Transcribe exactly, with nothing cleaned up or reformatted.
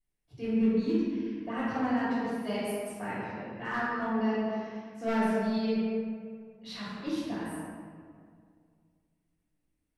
dem Gebiet, da kommen dann natürlich Selbstzweifel. Da kommt dann so was wie: „Schaffe ich das?“